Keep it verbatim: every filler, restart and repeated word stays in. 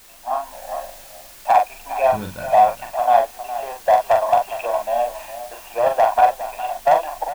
من تبریک میگم در کنار عزیزی که در سلامت جامعه بسیار زحمت میکشن. ولی خب